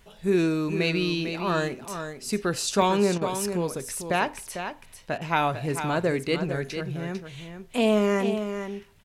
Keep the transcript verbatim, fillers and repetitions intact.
who maybe, maybe aren't, aren't super strong in what schools expect, expect, but how but his how mother his did mother nurture, did him. nurture him. And, and